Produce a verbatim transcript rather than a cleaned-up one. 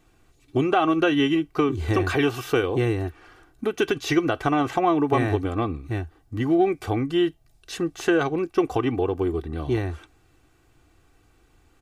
온다 안 온다 얘기 그 좀 예. 갈렸었어요. 예, 예. 근데 어쨌든 지금 나타나는 상황으로만 예. 보면은 예. 미국은 경기 침체하고는 좀 거리 멀어 보이거든요. 예.